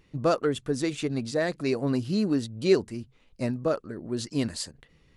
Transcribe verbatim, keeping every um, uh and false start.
Butler's position exactly, only he was guilty and Butler was innocent.